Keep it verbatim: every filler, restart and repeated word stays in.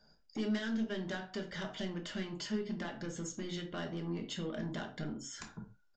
The amount of inductive coupling between two conductors is measured by their mutual inductance.